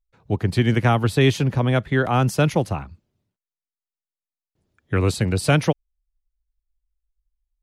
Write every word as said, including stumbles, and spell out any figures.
We'll continue the conversation coming up here on Central Time. You're listening to Central